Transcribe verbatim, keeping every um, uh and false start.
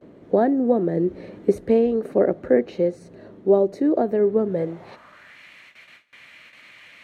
One woman is paying for a purchase while two other women